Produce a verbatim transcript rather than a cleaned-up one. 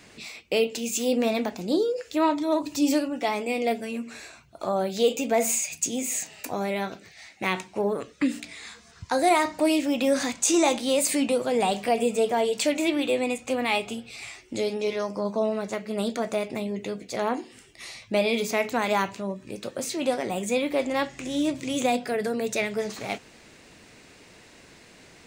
Eighties ये मैंने पता नहीं क्यों आप लोगों की चीज़ों को मैं गाने देने लग गई हूँ। और ये थी बस चीज़। और मैं आपको अगर आपको ये वीडियो अच्छी लगी है, इस वीडियो को लाइक कर दीजिएगा। ये छोटी सी वीडियो मैंने इसलिए बनाई थी जो इन जो लोगों को मतलब कि नहीं पता है इतना यूट्यूब जब मैंने रिसर्च मारे आप लोगों के लिए, तो इस वीडियो का लाइक ज़रूर कर देना। प्लीज़ प्लीज़ लाइक कर दो, मेरे चैनल को सब्सक्राइब